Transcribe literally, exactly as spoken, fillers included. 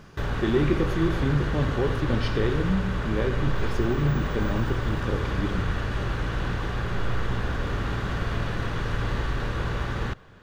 Belege dafür findet man häufig an Stellen, an welchen Personen miteinander interagieren.